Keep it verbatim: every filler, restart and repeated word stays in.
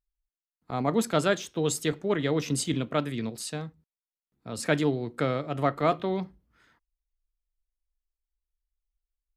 А, Могу сказать, что с тех пор я очень сильно продвинулся. А, Сходил к адвокату.